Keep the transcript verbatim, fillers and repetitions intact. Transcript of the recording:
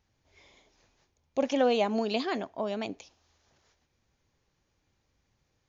porque lo veía muy lejano, obviamente.